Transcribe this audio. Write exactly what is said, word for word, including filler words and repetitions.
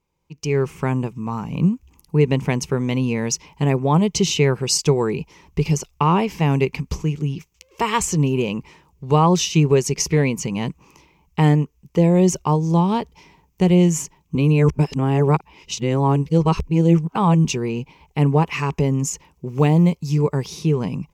A dear friend of mine. We had been friends for many years, and I wanted to share her story because I found it completely fascinating while she was experiencing it. And there is a lot that is injury and what happens when you are healing.